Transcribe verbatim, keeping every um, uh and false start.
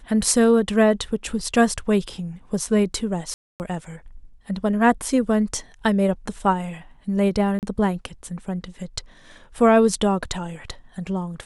and so a dread which was just waking was laid to rest for ever. And when Ratsey went, I made up the fire, and lay down in the blankets in front of it, for I was dog-tired, and longed